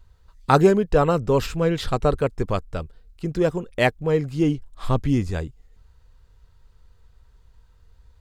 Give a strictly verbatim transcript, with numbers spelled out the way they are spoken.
আগে আমি টানা দশ মাইল সাঁতার কাটতে পারতাম, কিন্তু এখন এক মাইল গিয়েই হাঁপিয়ে যাই।